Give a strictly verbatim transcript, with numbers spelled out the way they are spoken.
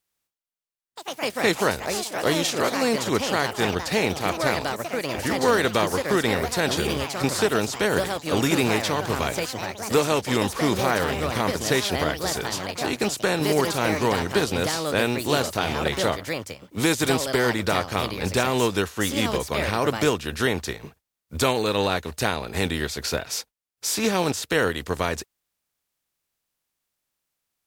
Hey, friend, are you struggling to attract and retain top talent? If you're worried about recruiting and retention, consider Insperity, a leading H R provider. They'll help you improve hiring and compensation practices, so you can spend more time growing your business and less time on H R. Visit Insperity dot com and download their free ebook on how to build your dream team. Don't let a lack of talent hinder your success. See how Insperity provides